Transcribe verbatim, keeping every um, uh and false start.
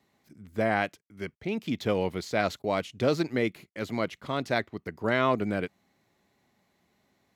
that the pinky toe of a Sasquatch doesn't make as much contact with the ground, and that it